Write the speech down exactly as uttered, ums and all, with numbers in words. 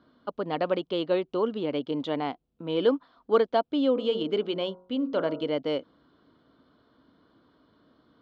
பாதுகாப்பு நடவடிக்கைகள் தோல்வியடைகின்றன, மேலும் ஒரு தப்பியோடிய எதிர்வினை பின்தொடர்கிறது.